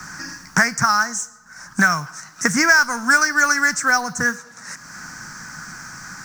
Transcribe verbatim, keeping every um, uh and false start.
Pay tithes? No. If you have a really, really rich relative,